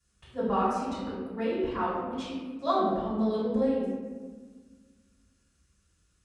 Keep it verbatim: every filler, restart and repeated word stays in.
The Boxy took a great pout which he flung upon the little blade.